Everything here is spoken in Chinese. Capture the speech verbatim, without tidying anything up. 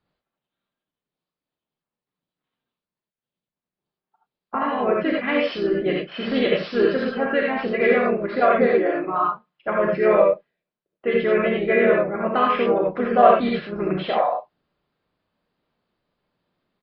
啊，我最开始也其实也是，就是他最开始那个任务不是要认人吗？然后只有对，只有那一个任务，然后当时我不知道地图怎么调，